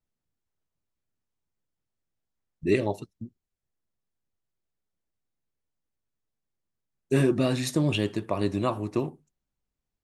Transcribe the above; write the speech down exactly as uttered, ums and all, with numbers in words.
D'ailleurs, en fait, euh, bah justement, j'allais te parler de Naruto.